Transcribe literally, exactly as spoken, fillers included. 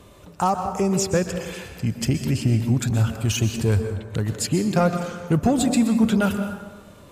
Ab ins Bett, die tägliche Gute-Nacht-Geschichte. Da gibt es jeden Tag eine positive Gute-Nacht